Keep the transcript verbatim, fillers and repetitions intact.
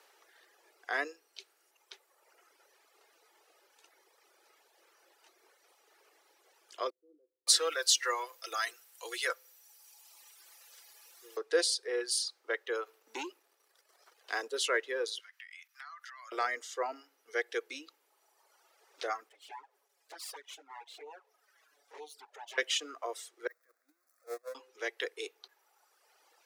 and also let's draw a line over here. So this is vector B and this right here is vector A. Now draw a line from vector B down to here. This section right here is the projection of vector B over vector A.